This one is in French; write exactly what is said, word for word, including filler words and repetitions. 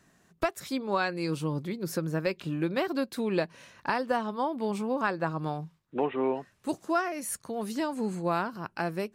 Patrimoine. Et aujourd'hui, nous sommes avec le maire de Toul, Alde Armand. Bonjour Alde Armand. Bonjour. Pourquoi est-ce qu'on vient vous voir avec